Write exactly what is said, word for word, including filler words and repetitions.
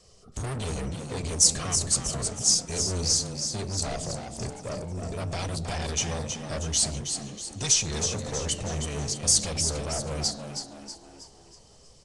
per game against conference opponents. It was it was awful. It, uh, about as bad as you'll ever see. This year, of course, playing a, a schedule that was